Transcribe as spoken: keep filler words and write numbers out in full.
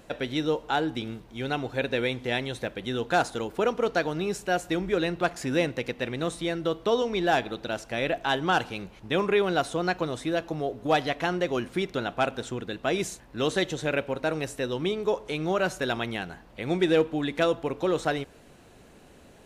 de apellido Aldin y una mujer de veinte años de apellido Castro fueron protagonistas de un violento accidente que terminó siendo todo un milagro tras caer al margen de un río en la zona conocida como Guayacán de Golfito en la parte sur del país. Los hechos se reportaron este domingo en horas de la mañana. En un video publicado por Colosal